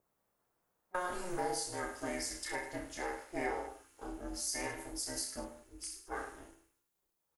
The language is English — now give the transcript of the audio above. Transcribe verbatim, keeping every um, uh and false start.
Johnny Messner plays Detective Jack Hill on the San Francisco Police Department.